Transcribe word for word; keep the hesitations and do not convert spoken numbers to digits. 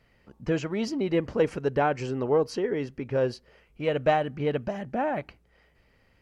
There's a reason he didn't play for the Dodgers in the World Series because he had a bad he had a bad back.